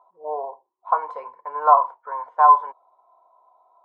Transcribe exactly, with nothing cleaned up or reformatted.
War, hunting, and love bring a thousand